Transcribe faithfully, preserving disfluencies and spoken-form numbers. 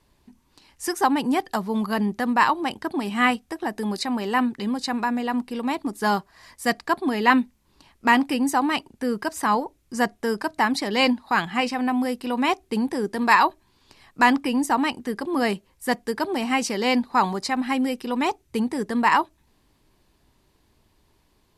Sức gió mạnh nhất ở vùng gần tâm bão mạnh cấp mười hai, tức là từ một trăm mười lăm đến một trăm ba mươi lăm ki lô mét một giờ, giật cấp mười lăm. Bán kính gió mạnh từ cấp sáu, giật từ cấp tám trở lên khoảng hai trăm năm mươi ki lô mét tính từ tâm bão. Bán kính gió mạnh từ cấp mười, giật từ cấp mười hai trở lên khoảng một trăm hai mươi ki lô mét tính từ tâm bão.